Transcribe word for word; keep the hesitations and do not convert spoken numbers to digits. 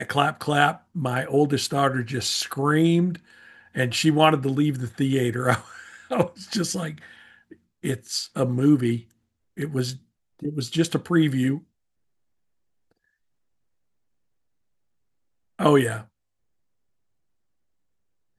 clap, clap. My oldest daughter just screamed and she wanted to leave the theater. I, I was just like, it's a movie. It was, it was just a preview. Oh yeah.